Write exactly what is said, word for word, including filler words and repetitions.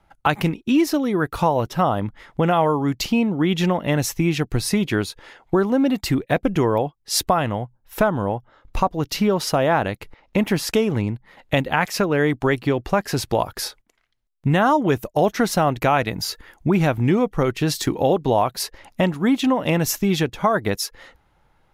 I can easily recall a time when our routine regional anesthesia procedures were limited to epidural, spinal, femoral, popliteal sciatic, interscalene, and axillary brachial plexus blocks. Now, with ultrasound guidance, we have new approaches to old blocks and regional anesthesia targets